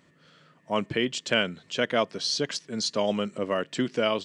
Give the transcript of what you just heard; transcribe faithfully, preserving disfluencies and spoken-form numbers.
On page ten, check out the sixth installment of our two thousand